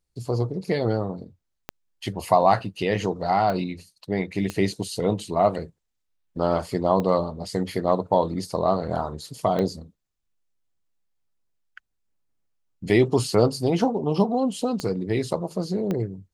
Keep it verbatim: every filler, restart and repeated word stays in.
E fazer o que ele quer mesmo, velho. Tipo, falar que quer jogar e também o que ele fez com o Santos lá, velho. Na final da, na semifinal do Paulista lá, velho. Ah, não se faz, velho. Veio pro Santos, nem jogou, não jogou no Santos, velho. Ele veio só pra fazer.